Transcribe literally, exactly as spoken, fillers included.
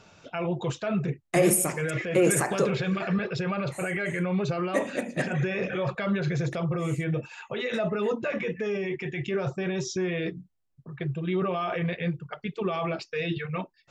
algo constante. Exacto. De hace tres, cuatro sema semanas para acá que no hemos hablado, fíjate los cambios que se están produciendo. Oye, la pregunta que te, que te quiero hacer es, eh, porque en tu libro, en, en tu capítulo hablas de ello, ¿no?